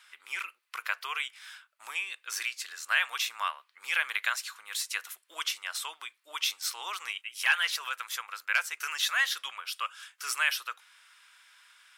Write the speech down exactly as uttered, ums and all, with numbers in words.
Мир, про который мы, зрители, знаем очень мало. Мир американских университетов очень особый, очень сложный. Я начал в этом всем разбираться, и ты начинаешь и думаешь, что ты знаешь, что такое